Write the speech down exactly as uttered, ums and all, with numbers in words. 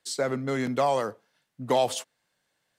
seven million dollar golf